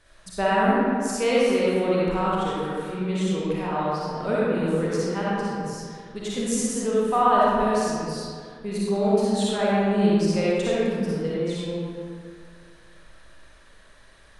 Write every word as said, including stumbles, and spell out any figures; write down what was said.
Its barren, scarcely affording pasture for a few minstrel cows and oatmeal for its inhabitants, which consisted of five persons, whose gaunt and straining limbs gave tokens of their misery.